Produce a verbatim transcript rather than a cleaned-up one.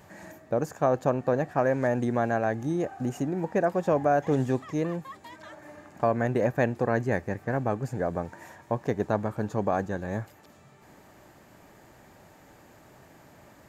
Terus kalau contohnya kalian main di mana lagi, di sini mungkin aku coba tunjukin kalau main di adventure aja, kira-kira bagus nggak bang? Oke, kita bahkan coba aja lah ya.